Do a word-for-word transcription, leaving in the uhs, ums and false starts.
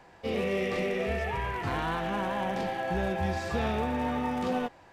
I love you so.